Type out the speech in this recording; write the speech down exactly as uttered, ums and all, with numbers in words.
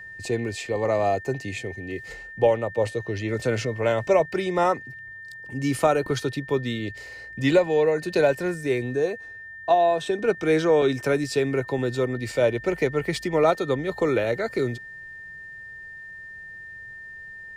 dicembre ci lavorava tantissimo, quindi buon, a posto così, non c'è nessun problema. Però prima di fare questo tipo di, di lavoro in tutte le altre aziende ho sempre preso il tre dicembre come giorno di ferie. Perché? Perché stimolato da un mio collega che un